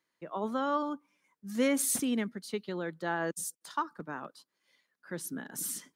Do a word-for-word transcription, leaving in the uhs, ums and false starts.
Although this scene in particular does talk about Christmas,